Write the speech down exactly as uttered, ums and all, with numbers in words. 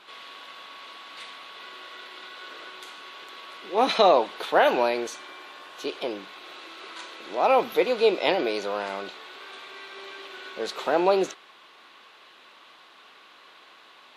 Whoa, Kremlings! And a lot of video game enemies around. There's Kremlings.